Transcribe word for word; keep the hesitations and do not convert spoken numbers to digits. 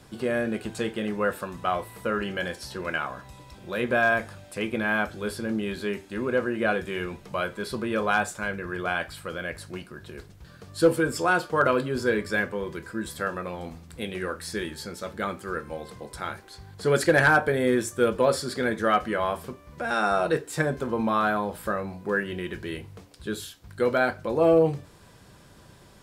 Weekend, it could take anywhere from about thirty minutes to an hour. Lay back, take a nap, listen to music, do whatever you gotta do, but this will be your last time to relax for the next week or two. So for this last part, I'll use the example of the cruise terminal in New York City since I've gone through it multiple times. So what's gonna happen is the bus is gonna drop you off about a tenth of a mile from where you need to be. Just go back below,